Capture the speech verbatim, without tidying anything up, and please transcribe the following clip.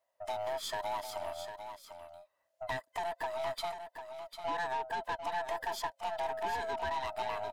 ଦିନ ସରି ଆସିଲାଣି। ଡାକ୍ତର କହିଲେ ଯେ ମୋର ରୋଗ ପ୍ରତିରୋଧକ ଶକ୍ତି ଦୁର୍ବଳ ହେବାରେ ଲାଗିଲାଣି।